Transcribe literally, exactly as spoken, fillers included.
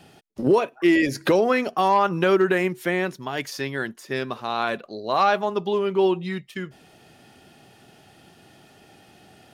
What is going on, Notre Dame fans? Mike Singer and Tim Hyde live on the Blue and Gold YouTube